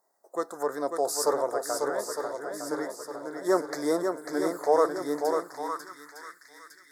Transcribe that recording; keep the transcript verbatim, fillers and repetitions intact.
което върви на този сървър, да кажем. Имам клиент, имам клиент, хора, клиенти.